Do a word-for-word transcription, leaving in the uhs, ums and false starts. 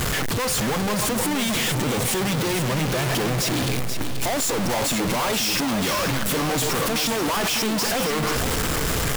plus one month for free with a thirty day money-back guarantee. Also brought to you by StreamYard, for the most professional live streams ever.